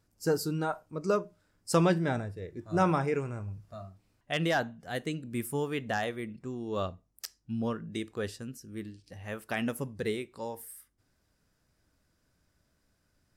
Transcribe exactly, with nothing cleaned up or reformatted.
सुनना मतलब समझ में आना चाहिए, इतना माहिर होना मंगता. And yeah, I think before we dive into uh, more deep questions, we'll have kind of a break of